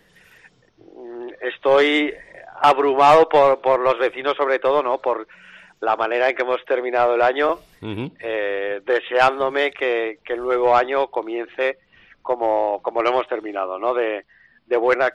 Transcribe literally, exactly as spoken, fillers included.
Estoy abrumado por, por los vecinos, sobre todo, ¿no? Por la manera en que hemos terminado el año, uh-huh. eh, deseándome que, que el nuevo año comience como, como lo hemos terminado, ¿no? De, de buena